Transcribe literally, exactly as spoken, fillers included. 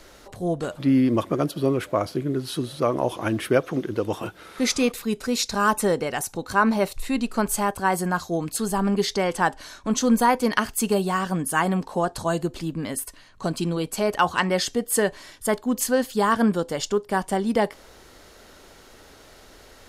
Probe. Die macht mir ganz besonders spaßig und das ist sozusagen auch ein Schwerpunkt in der Woche. Gesteht Friedrich Strate, der das Programmheft für die Konzertreise nach Rom zusammengestellt hat und schon seit den achtziger Jahren seinem Chor treu geblieben ist. Kontinuität auch an der Spitze. Seit gut zwölf Jahren wird der Stuttgarter Lieder